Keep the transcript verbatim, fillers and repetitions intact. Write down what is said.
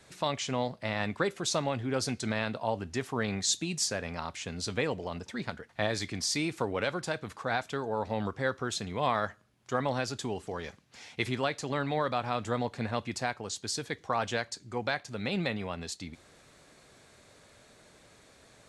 functional and great for someone who doesn't demand all the differing speed setting options available on the three hundred. As you can see, for whatever type of crafter or home repair person you are, Dremel has a tool for you. If you'd like to learn more about how Dremel can help you tackle a specific project, go back to the main menu on this D V D.